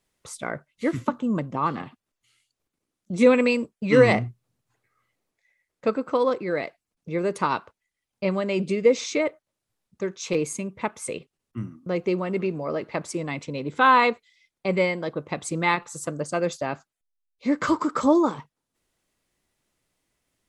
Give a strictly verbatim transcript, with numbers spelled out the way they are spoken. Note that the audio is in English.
star. You're fucking Madonna. Do you know what I mean? You're mm-hmm. it. Coca-Cola, you're it. You're the top. And when they do this shit, they're chasing Pepsi. Mm-hmm. Like they want to be more like Pepsi in nineteen eighty-five. And then like with Pepsi Max and some of this other stuff, you're Coca-Cola.